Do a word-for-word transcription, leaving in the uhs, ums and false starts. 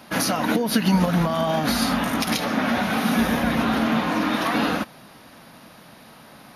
さあ鉱石に乗ります。